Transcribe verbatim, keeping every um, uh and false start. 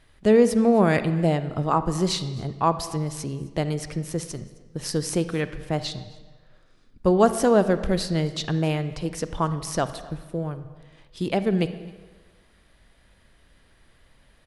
There is more in them of opposition and obstinacy than is consistent with so sacred a profession. But whatsoever personage a man takes upon himself to perform, he ever makes